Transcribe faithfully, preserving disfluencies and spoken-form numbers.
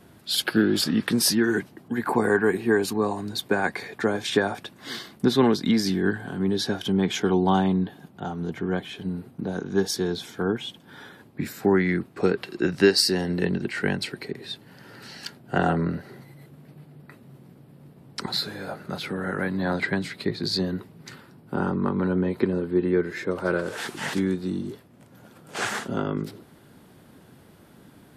screws that you can see are required right here as well on this back drive shaft. This one was easier. I mean, you just have to make sure to line um, the direction that this is first before you put this end into the transfer case. Um, so yeah, that's where we're at right now. The transfer case is in. Um, I'm going to make another video to show how to do the um,